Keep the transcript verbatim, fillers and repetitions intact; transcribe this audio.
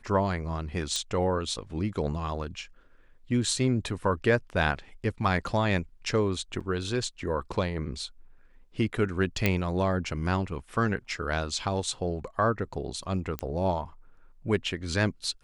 drawing on his stores of legal knowledge, "you seem to forget that, if my client chose to resist your claims, he could retain a large amount of furniture as household articles under the law, which exempts